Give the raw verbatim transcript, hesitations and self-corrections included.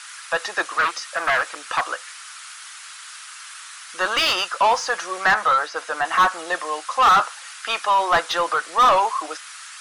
but to the great American public. The League also drew members of the Manhattan Liberal Club, people like Gilbert Rowe, who was